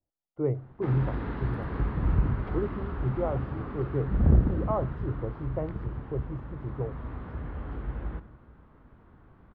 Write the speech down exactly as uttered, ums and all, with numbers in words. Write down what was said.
对，不影响，不影响。不是第一集、第二集就对，第二季和第三季或第四季中。